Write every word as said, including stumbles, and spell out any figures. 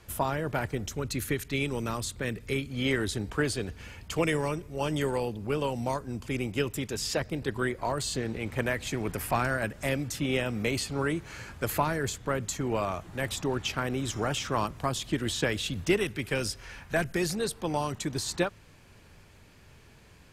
Fire back in twenty fifteen will now spend eight years in prison. twenty-one-year-old Willow Martin pleading guilty to second-degree arson in connection with the fire at M T M Masonry. The fire spread to a next-door Chinese restaurant. Prosecutors say she did it because that business belonged to the step